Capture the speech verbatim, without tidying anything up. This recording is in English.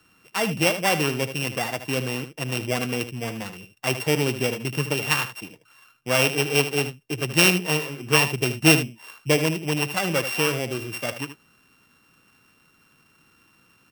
I get why they're looking at Battlefield and they, and they want to make more money. I totally get it, because they have to, right? If, if, if, if a game, uh, granted they didn't, but when, when you're talking about shareholders and stuff, you,